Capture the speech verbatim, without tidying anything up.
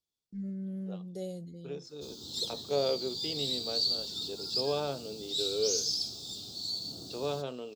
음 네네. 그래서 아까 그 B님이 말씀하신 대로 좋아하는 일을 좋아하는